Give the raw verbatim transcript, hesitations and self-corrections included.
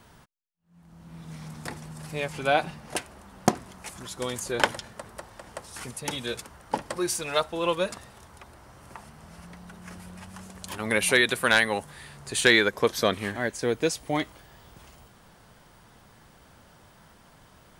Okay, after that, I'm just going to continue to loosen it up a little bit. And I'm going to show you a different angle to show you the clips on here. Alright, so at this point,